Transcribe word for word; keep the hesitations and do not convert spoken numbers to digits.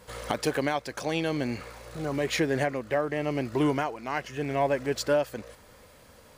I took them out to clean them and, you know, make sure they didn't have no dirt in them, and blew them out with nitrogen and all that good stuff. And